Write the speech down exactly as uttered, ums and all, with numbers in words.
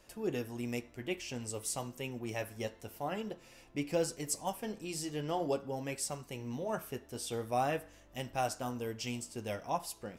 intuitively make predictions of something we have yet to find, because it's often easy to know what will make something more fit to survive and pass down their genes to their offspring.